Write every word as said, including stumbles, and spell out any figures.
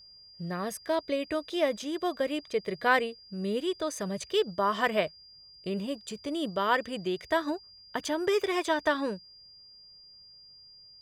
Nazca प्लेटों की अजीबो गरीब चित्रकारी मेरी तो समझ के बाहर है। इन्हें जितनी बार भी देखता हूँ, अचंभित रह जाता हूँ।